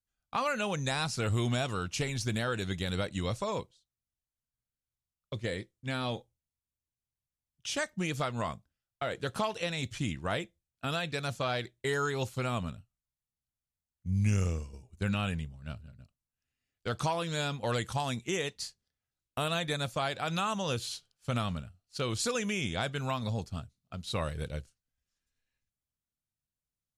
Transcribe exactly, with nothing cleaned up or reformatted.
I want to know when NASA or whomever changed the narrative again about U F Os. Okay, now, check me if I'm wrong. All right, they're called N A P, right? Unidentified aerial phenomena. No, they're not anymore. No, no, no. They're calling them, or they're calling it, unidentified anomalous phenomena. So, silly me, I've been wrong the whole time. I'm sorry that I've